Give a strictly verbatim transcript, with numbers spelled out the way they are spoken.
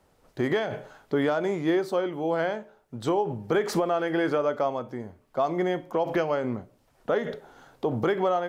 ठीक है, तो यानी ये सॉइल वो है जो ब्रिक्स बनाने के लिए ज्यादा काम आती है। काम की नहीं, क्रॉप क्या हुआ इनमें, राइट। तो ब्रिक बनाने